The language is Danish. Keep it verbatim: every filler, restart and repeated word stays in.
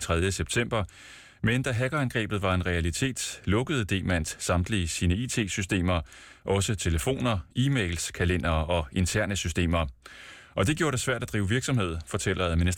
tredje september, men da hackerangrebet var en realitet, lukkede Demand samtlige sine I T-systemer, også telefoner, e-mails, kalendere og interne systemer. Og det gjorde det svært at drive virksomhed, fortæller administrativ